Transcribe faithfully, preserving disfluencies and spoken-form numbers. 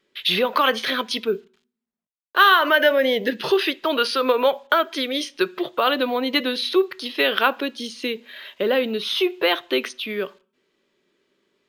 Je vais encore la distraire un petit peu. Ah, Madame Onide, profitons de ce moment intimiste pour parler de mon idée de soupe qui fait rapetisser. Elle a une super texture.